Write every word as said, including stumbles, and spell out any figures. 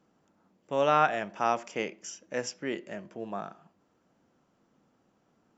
Polar and Puff Cakes Espirit and Puma